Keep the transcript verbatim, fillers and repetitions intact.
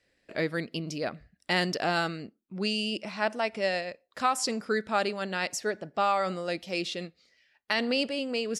over in India. And um, we had like a cast and crew party one night. So we're at the bar on the location. And me being me was